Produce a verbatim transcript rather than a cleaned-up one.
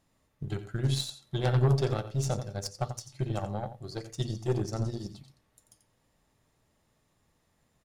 De plus, l'ergothérapie s'intéresse particulièrement aux activités des individus.